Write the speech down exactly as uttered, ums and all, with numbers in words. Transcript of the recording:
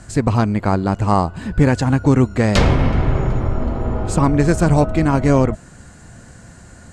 से बाहर निकालना था। फिर अचानक वो रुक गए। सामने से सर हॉपकिन आ गए और